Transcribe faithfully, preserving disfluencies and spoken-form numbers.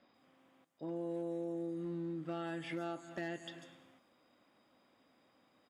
Om Vajrapet.